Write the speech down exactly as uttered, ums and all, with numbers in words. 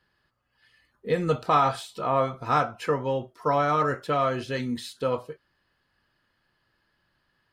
In the past, I've had trouble prioritizing stuff.